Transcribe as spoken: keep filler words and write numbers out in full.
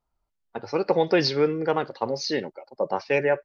なんかそれって本当に自分がなんか楽しいのか、ただ惰性でやっ